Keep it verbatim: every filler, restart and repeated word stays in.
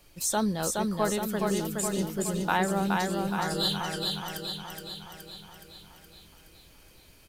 Some note Some recorded for the Byron Byron Ireland.